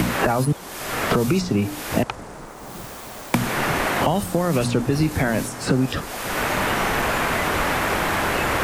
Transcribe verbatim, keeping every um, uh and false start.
thousands for obesity. And all four of us are busy parents, so we t-